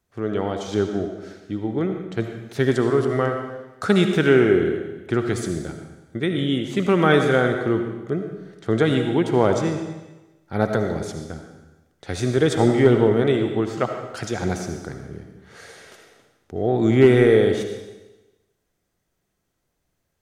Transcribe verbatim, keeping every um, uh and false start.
부른 영화 주제곡. 이 곡은 전 세계적으로 정말 큰 히트를 기록했습니다. 근데 이 심플 마인즈라는 그룹은 정작 이 곡을 좋아하지 않았던 것 같습니다. 자신들의 정규 앨범에는 이 곡을 수락하지 않았으니까요. 뭐 의외의